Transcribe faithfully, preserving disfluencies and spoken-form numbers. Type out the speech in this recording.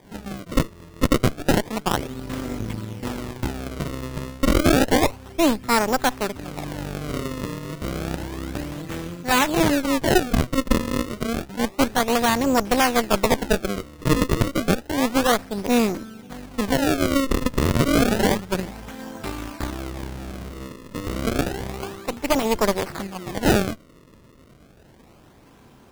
కారంలో కాస్త ఉడికింటారు. రాగి ఏంటంటే ఉప్పు తగలగానే ముద్దలాగా గడ్డగట్టుతుంది, ఈజీగా వస్తుంది. కొద్దిగా నెయ్యి కూడా వేసుకుంటాం.